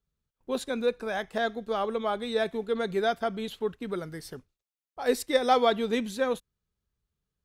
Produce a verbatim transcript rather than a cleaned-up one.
उसके अंदर क्रैक है, कोई प्रॉब्लम आ गई है क्योंकि मैं गिरा था बीस फुट की बुलंदी से। इसके अलावा जो रिब्स हैं